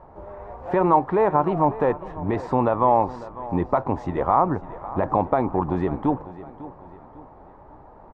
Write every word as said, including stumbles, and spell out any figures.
Fernand Clerc arrive en tête, mais son avance n'est pas considérable. La campagne pour le deuxième tour